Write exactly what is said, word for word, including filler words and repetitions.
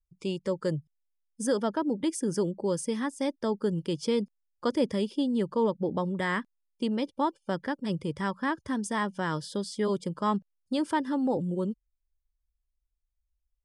T token. Dựa vào các mục đích sử dụng của xê hát zét token kể trên, có thể thấy khi nhiều câu lạc bộ bóng đá, team esports và các ngành thể thao khác tham gia vào socio chấm com, những fan hâm mộ muốn